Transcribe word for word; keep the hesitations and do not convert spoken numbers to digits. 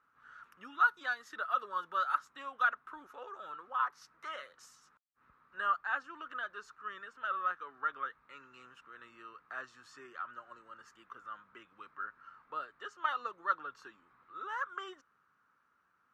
You lucky I didn't see the other ones, but I still got the proof. Hold on, watch this. Now, as you're looking at this screen, this might look like a regular in-game screen to you. As you see, I'm the only one to skip because I'm Big Whipper. But this might look regular to you. Let me